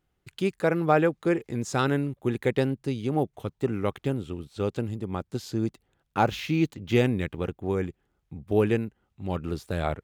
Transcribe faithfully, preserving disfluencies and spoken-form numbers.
Kick کرن والٮ۪و کٔرۍ اِنسانن، کُلۍ کَٹٮ۪ن تہٕ یِمو کھۄتہٕ تہِ لۄکٹٮ۪ن زُو ذٲژن ہٕنٛدِ مدتہٕ سۭتۍ ارشیٖتھ جیٖن نیٹؤرک وٲلۍ بولِین ماڈلز تیار۔